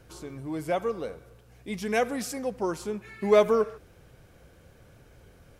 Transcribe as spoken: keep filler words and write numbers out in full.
person who has ever lived, each and every single person who ever